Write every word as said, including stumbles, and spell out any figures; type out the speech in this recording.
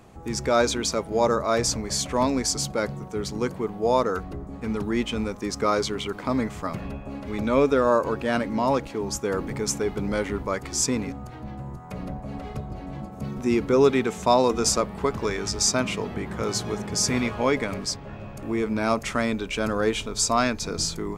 These geysers have water ice, and we strongly suspect that there's liquid water in the region that these geysers are coming from. We know there are organic molecules there because they've been measured by Cassini. The ability to follow this up quickly is essential because with Cassini-Huygens, we have now trained a generation of scientists who